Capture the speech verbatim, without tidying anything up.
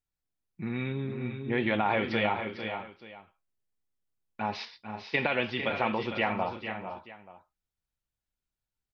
嗯，因为原来还有这样，那那现代人基本上都是这样的。